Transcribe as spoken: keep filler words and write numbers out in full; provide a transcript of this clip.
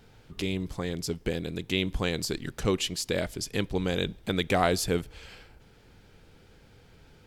game plans have been and the game plans that your coaching staff has implemented and the guys have